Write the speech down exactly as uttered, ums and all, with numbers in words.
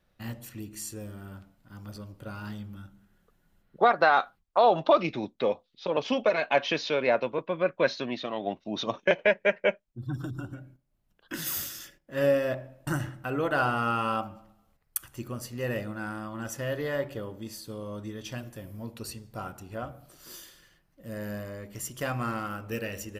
Netflix, eh, Amazon Prime. Guarda, ho un po' di tutto, sono super accessoriato, proprio per questo mi sono confuso. Eh, allora ti consiglierei una, una serie che ho visto di recente, molto simpatica, eh, che si chiama The Resident.